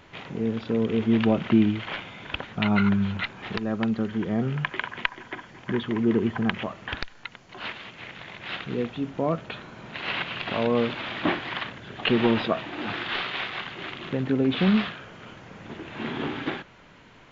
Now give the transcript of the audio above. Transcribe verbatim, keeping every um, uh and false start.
Yeah, so if you bought the um, eleven thirty M, this will be the Ethernet port. U S B port, power cable slot, ventilation,